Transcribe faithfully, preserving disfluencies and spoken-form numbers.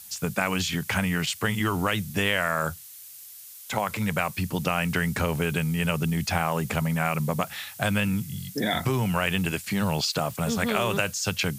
So that that was your kind of your spring. You're right there talking about people dying during COVID and, you know, the new tally coming out and blah, blah. And then yeah. boom, right into the funeral stuff. And I was mm-hmm. like, oh, that's such a